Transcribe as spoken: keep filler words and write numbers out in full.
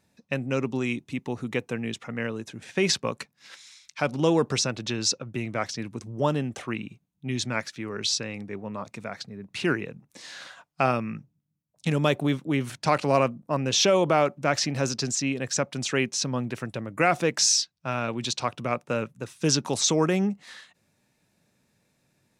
and notably people who get their news primarily through Facebook, have lower percentages of being vaccinated, with one in three Newsmax viewers saying they will not get vaccinated, period. Um, you know, Mike, we've we've talked a lot of, on this show about vaccine hesitancy and acceptance rates among different demographics. Uh, we just talked about the the physical sorting.